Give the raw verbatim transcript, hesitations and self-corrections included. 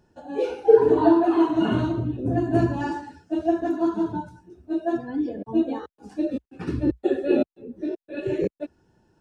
完整同讲。